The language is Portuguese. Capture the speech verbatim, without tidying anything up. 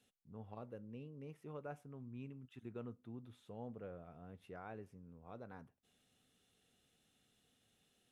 Não roda nem, nem se rodasse no mínimo, desligando tudo, sombra, anti-aliasing, não roda nada.